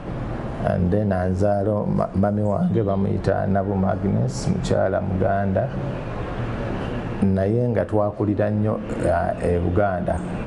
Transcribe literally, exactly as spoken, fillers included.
and then anzaalo mami wange bamuyita Nabu Agnes mukyala Muganda naye nga twakulira nnyo e Buganda.